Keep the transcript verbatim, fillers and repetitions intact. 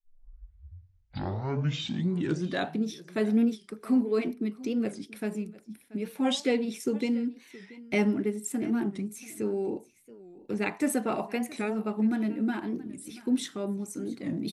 Da habe ich irgendwie also, da bin ich quasi nur nicht kongruent mit dem, was ich quasi mir vorstelle, wie ich so bin. Ähm, und er sitzt dann immer und denkt sich so, sagt das aber auch ganz klar so, warum man dann immer an sich rumschrauben muss. Und ähm, ich